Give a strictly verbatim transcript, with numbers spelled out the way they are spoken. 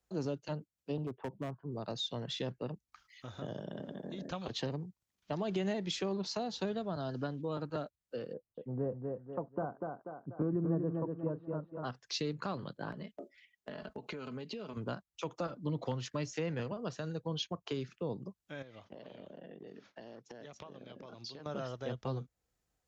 Zaten benim de toplantım var, az sonra şey yaparım. Ee, İyi, tamam. Kaçarım. Ama gene bir şey olursa söyle bana, hani ben bu arada e, de, de, de, çok da, da, da bölümle de çok yaşayan artık şeyim kalmadı hani. E, okuyorum ediyorum da çok da bunu konuşmayı sevmiyorum ama seninle konuşmak keyifli oldu. Eyvallah. E, evet, evet, yapalım yapalım. Bunları arada yapalım. yapalım.